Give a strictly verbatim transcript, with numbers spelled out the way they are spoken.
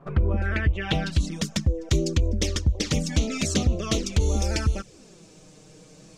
you are just you. If you need somebody, you are.